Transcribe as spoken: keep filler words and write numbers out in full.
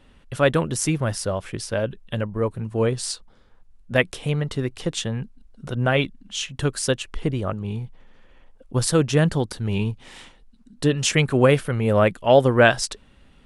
"If I don't deceive myself," she said in a broken voice, "that came into the kitchen the night she took such pity on me, was so gentle to me, didn't shrink away from me like all the rest,